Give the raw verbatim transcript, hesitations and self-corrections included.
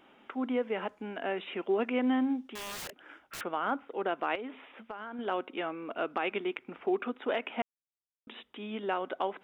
Studie, wir hatten äh, Chirurginnen, die schwarz oder weiß waren, laut ihrem äh, beigelegten Foto zu erkennen, die laut Aufzeichnung